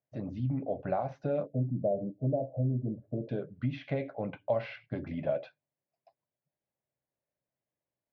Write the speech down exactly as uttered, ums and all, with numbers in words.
in sieben Oblaste und die beiden unabhängigen Städte Bischkek und Osch gegliedert.